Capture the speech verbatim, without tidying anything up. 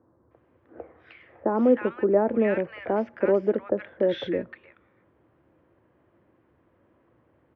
Самый популярный рассказ роберта шекли.